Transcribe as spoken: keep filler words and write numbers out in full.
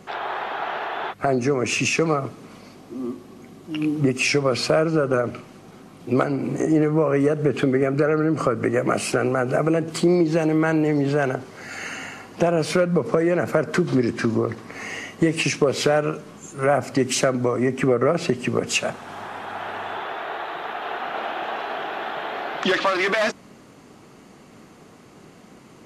پنجم و ششم یکیشو با سر زدم. من این واقعیت بهتون بگم دارم نمیخواد بگم اصلا. من اولا تیم میزنه من نمیزنم، در اصل با پای یه نفر توپ میره تو گل. یکیش با سر رفت، یکیشم با یکی با راست یکی با چپ. یک بار دیگه به